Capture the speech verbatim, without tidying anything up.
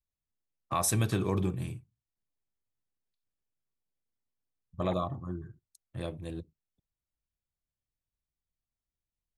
عاصمة الأردن إيه؟ بلد عربية. يا ابن ال...